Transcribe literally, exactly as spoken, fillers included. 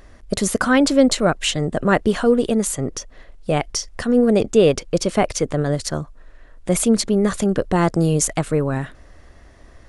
It was the kind of interruption that might be wholly innocent, yet, coming when it did, it affected them a little. There seemed to be nothing but bad news everywhere.